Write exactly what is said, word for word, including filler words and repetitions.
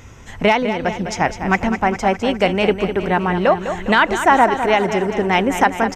Rally నిర్వహించారు. మఠం పంచాయతీ గన్నేరుపుట్టు గ్రామాల్లో నాటుసారా విక్రయాలు జరుగుతున్నాయని సర్పంచ్